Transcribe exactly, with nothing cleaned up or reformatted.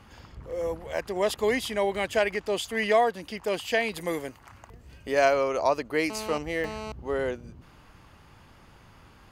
Uh, at the Wesco East, you know, we're going to try to get those three yards and keep those chains moving. Yeah, all the greats from here were